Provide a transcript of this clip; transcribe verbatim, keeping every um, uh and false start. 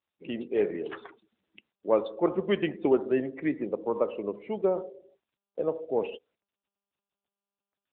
key areas, whilst contributing towards the increase in the production of sugar and, of course,